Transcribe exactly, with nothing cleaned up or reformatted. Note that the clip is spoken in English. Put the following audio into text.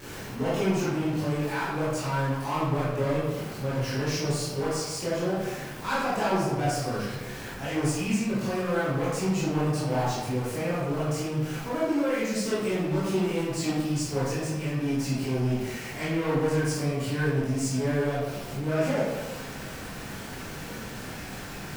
What games are being played at what time, on what day, like a traditional sports schedule. I thought that was the best version. Uh, it was easy to plan around what teams you wanted to watch. If you're a fan of one team, or maybe you were interested in looking into esports, into the N B A two K League, and you're a Wizards fan here in the D C area, and you're like, hey,